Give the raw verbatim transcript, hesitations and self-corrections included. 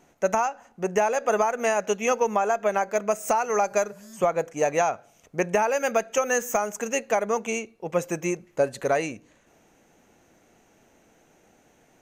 तथा विद्यालय परिवार में अतिथियों को माला पहनाकर व शाल उड़ाकर स्वागत किया गया। विद्यालय में बच्चों ने सांस्कृतिक कार्यक्रमों की उपस्थिति दर्ज कराई।